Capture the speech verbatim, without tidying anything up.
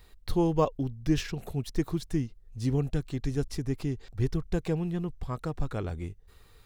অর্থ বা উদ্দেশ্য খুঁজতে খুঁজতেই জীবনটা কেটে যাচ্ছে দেখে ভেতরটা কেমন যেন ফাঁকা ফাঁকা লাগে।